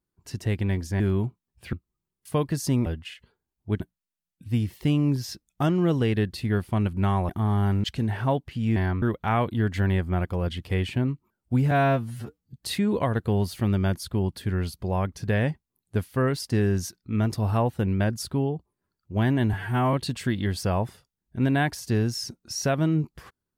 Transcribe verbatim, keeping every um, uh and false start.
to take an example through focusing with the things unrelated to your fund of knowledge on which can help you throughout your journey of medical education. We have two articles from the Med School Tutors blog today. The first is Mental Health in Med School, When and How to Treat Yourself. And the next is Seven